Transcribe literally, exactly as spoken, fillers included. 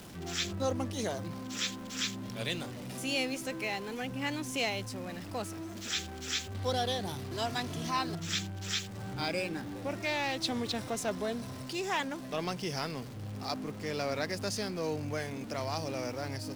Norman Quijano. Arena. Sí, he visto que Norman Quijano sí ha hecho buenas cosas. Por Arena. Norman Quijano. Arena. Porque ha hecho muchas cosas buenas. Quijano. Norman Quijano. Ah, porque la verdad que está haciendo un buen trabajo, la verdad, en eso.